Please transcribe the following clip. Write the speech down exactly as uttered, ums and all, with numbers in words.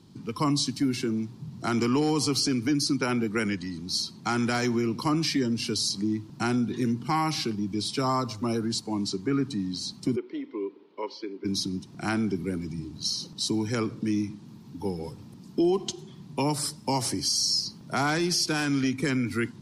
the Constitution and the laws of Saint Vincent and the Grenadines, and I will conscientiously and impartially discharge my responsibilities to the people of Saint Vincent and the Grenadines. So help me God. Oath of office. I, Stanley Kendrick,